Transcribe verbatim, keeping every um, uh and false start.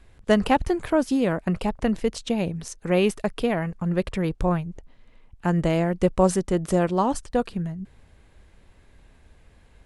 Then Captain Crozier and Captain Fitzjames raised a cairn on Victory Point, and there deposited their last document.